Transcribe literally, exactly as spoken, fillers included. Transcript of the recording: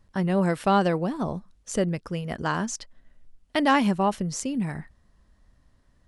"I know her father well," said McLean at last, "and I have often seen her."